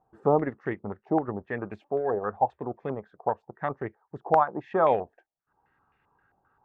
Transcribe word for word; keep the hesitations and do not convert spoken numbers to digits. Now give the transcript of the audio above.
Affirmative treatment of children with gender dysphoria at hospital clinics across the country was quietly shelved.